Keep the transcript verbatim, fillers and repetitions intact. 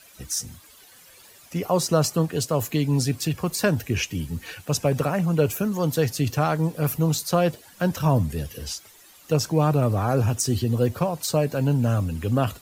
setzen. Die Auslastung ist auf gegen siebzig Prozent gestiegen, was bei dreihundertfünfundsechzig Tagen Öffnungszeit ein Traumwert ist. Das Guarda Wal hat sich in Rekordzeit einen Namen gemacht